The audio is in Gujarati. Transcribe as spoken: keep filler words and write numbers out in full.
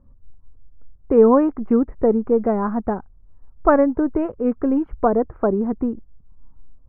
તેઓ એક જૂથ તરીકે ગયા હતા, પરંતુ તે એકલી જ પરત ફરી હતી.